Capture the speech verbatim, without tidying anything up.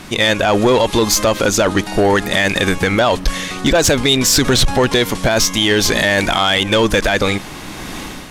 and I will upload stuff as I record and edit them out. You guys have been super supportive for past years, and I know that I don't